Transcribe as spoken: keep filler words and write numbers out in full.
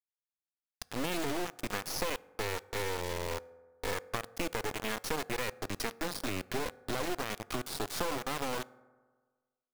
nelle ultime sette eh, eh, partite ad eliminazione diretta di Champions League la Juventus solo una volta